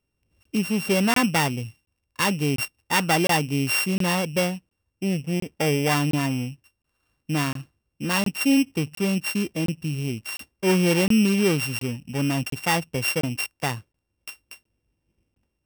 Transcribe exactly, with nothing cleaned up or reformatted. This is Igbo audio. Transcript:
Ifufe n'abalị a ga-esi n'ebe ugwu ọwụwa anyanwụ na nineteen to twenty miles per hour. Ohere mmiri ozuzo bụ ninety-five percent taa.